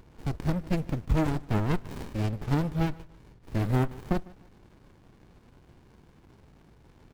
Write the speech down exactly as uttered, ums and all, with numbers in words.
attempting to pull up the rope, he encountered the rope foot